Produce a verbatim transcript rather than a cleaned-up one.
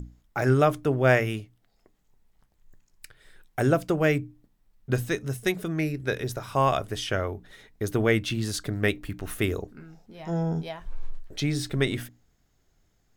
I love the way. I love the way. The th- the thing for me that is the heart of the show is the way Jesus can make people feel. Mm, yeah, mm. yeah. Jesus can make you. F-